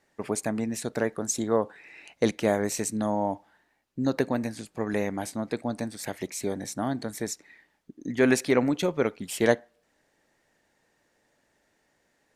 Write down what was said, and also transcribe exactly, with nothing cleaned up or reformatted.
pero pues también eso trae consigo el que a veces no, no te cuenten sus problemas, no te cuenten sus aflicciones, ¿no? Entonces, yo les quiero mucho, pero quisiera